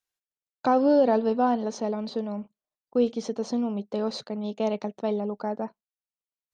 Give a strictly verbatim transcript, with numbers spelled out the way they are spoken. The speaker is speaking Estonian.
Ka võõral või vaenlasel on sõnum, kuigi seda sõnumit ei oska nii kergelt välja lugeda.